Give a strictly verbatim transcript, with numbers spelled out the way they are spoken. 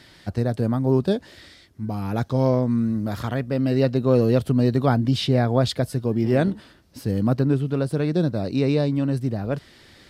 ateratu emango dute, ba, alako jarraipen mediatiko edo jartzu mediatiko handixeagoa eskatzeko bidean, ze ematen duzutela zer egiten, eta ia ia inon ez dira, agertu.